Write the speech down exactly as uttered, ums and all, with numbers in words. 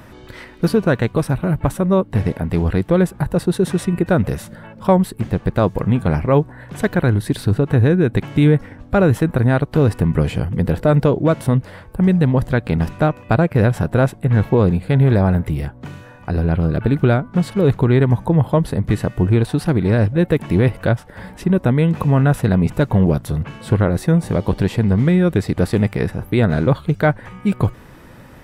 Resulta que hay cosas raras pasando desde antiguos rituales hasta sucesos inquietantes. Holmes, interpretado por Nicholas Rowe, saca a relucir sus dotes de detective para desentrañar todo este embrollo. Mientras tanto, Watson también demuestra que no está para quedarse atrás en el juego del ingenio y la valentía. A lo largo de la película, no solo descubriremos cómo Holmes empieza a pulir sus habilidades detectivescas, sino también cómo nace la amistad con Watson. Su relación se va construyendo en medio de situaciones que desafían la lógica y costumbre.